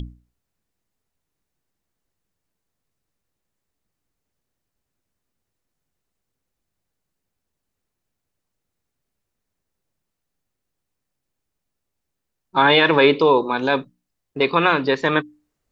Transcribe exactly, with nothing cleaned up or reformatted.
हाँ यार, वही तो मतलब देखो ना, जैसे मैं